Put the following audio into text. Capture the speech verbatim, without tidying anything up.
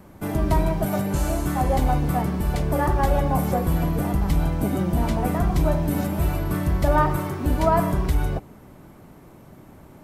Tintanya seperti ini kalian lakukan. Setelah kalian mau buat seperti apa. Nah, mereka membuat sendiri. Setelah dibuat